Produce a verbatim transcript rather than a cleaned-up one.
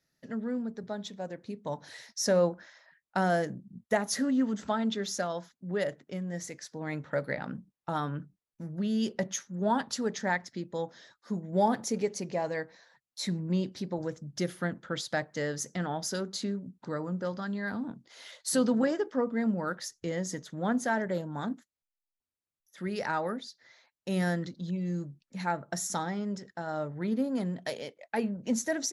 in a room with a bunch of other people. So uh, that's who you would find yourself with in this exploring program. Um, we want to attract people who want to get together to meet people with different perspectives and also to grow and build on your own. So the way the program works is it's one Saturday a month, three hours, and you have assigned uh, reading. And it, I, instead of